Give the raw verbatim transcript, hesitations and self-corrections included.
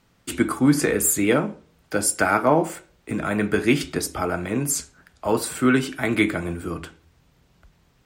Ich begrüße es sehr, dass darauf in einem Bericht des Parlaments ausführlich eingegangen wird.